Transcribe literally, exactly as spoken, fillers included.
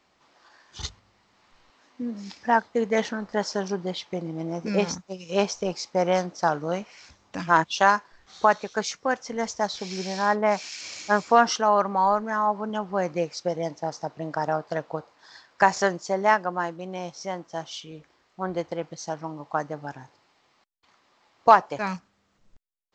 Practic, deci nu trebuie să judeci pe nimeni. Nu. Este, este experiența lui, da. Așa. Poate că și părțile astea subliminale, în fond și la urma urmei, au avut nevoie de experiența asta prin care au trecut, ca să înțeleagă mai bine esența și unde trebuie să ajungă cu adevărat. Poate. Da.